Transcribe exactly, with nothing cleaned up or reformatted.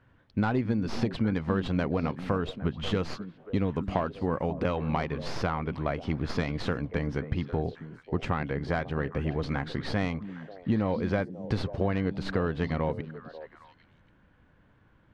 Not even the six-minute version that went up first, but just, you know, the parts where Odell might have sounded like he was saying certain things that people were trying to exaggerate that he wasn't actually saying. You know, is that disappointing or discouraging at all?